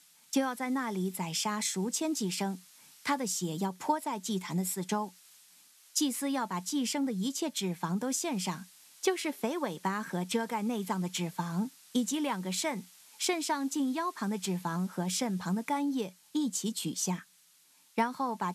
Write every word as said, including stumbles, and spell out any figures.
就要在那里宰杀数千祭牲，他的血要泼在祭坛的四周。祭司要把祭牲的一切脂肪都献上，就是肥尾巴和遮盖内脏的脂肪，以及两个肾，肾上近腰旁的脂肪和肾旁的肝叶一起取下，然后把